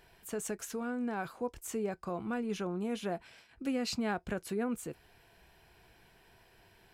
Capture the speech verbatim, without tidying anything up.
seksualne, a chłopcy jako mali żołnierze, wyjaśnia pracujący